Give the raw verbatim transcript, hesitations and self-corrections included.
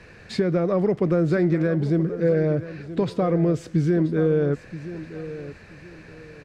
Rusiyadan, Avropadan zəng edən bizim e, dostlarımız, bizim e,